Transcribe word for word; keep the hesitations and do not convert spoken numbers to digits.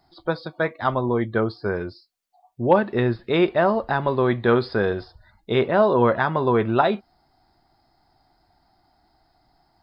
specific amyloidosis. What is A L amyloidosis? A L or amyloid light